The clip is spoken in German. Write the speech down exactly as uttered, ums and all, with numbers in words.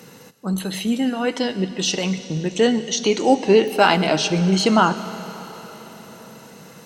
Und für viele Leute mit beschränkten Mitteln steht Opel für eine erschwingliche Marke.